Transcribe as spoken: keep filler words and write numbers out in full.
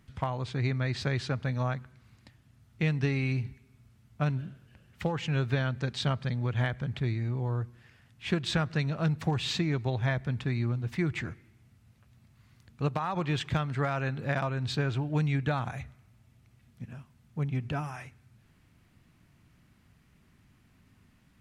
policy, he may say something like, in the unfortunate event that something would happen to you, or should something unforeseeable happen to you in the future. But the Bible just comes right in, out and says, well, when you die, you know, when you die.